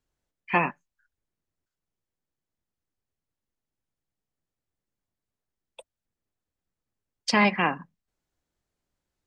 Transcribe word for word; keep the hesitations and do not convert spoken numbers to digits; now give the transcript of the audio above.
ค่ะใช่ค่ะ